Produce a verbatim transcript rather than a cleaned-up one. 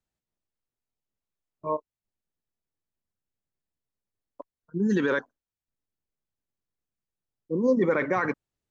اه. مين اللي بيرجع مين اللي بيرجعك؟